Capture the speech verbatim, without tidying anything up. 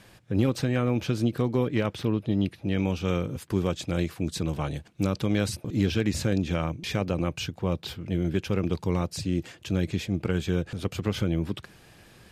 nieocenianą przez nikogo i absolutnie nikt nie może wpływać na ich funkcjonowanie. Natomiast jeżeli sędzia siada na przykład, nie wiem, wieczorem do kolacji czy na jakiejś imprezie, za przeproszeniem, wódkę